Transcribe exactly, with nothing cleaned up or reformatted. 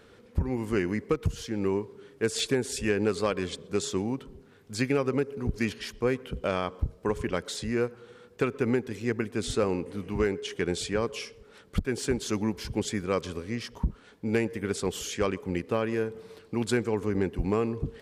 promoveu e patrocinou assistência nas áreas da saúde, designadamente no que diz respeito à profilaxia, tratamento e reabilitação de doentes carenciados, pertencentes a grupos considerados de risco, na integração social e comunitária, no desenvolvimento humano